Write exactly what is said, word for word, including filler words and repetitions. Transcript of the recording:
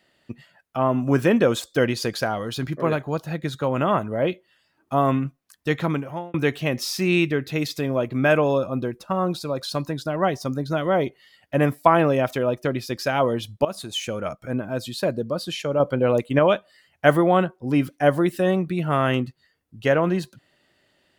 um, within those thirty-six hours. And people oh, are yeah. like, what the heck is going on, right? Um, they're coming home, they can't see, they're tasting like metal on their tongues. They're like, something's not right, something's not right. And then finally, after like thirty-six hours, buses showed up. And as you said, the buses showed up and they're like, you know what? Everyone, leave everything behind. Get on these